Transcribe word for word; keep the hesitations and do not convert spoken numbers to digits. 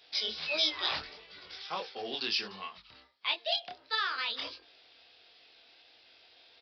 She's sleeping. How old is your mom? I think five.